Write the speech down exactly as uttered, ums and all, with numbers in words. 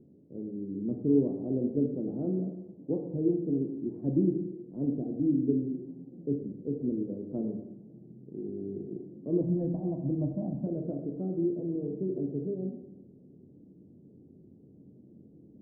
المشروع على الجلسة العامة، وقتها يمكن الحديث عن تعديل بالاسم اسم القانون. أما فيما يتعلق بالمسار فأنا في اعتقادي أنه شيئا فشيئا